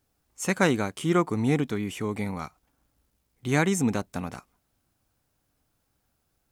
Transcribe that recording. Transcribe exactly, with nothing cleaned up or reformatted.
世界が黄色く見えるという表現はリアリズムだったのだ。